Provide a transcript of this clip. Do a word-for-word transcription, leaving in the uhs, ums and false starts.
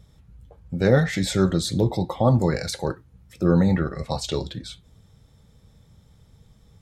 There she served as local convoy escort for the remainder of hostilities.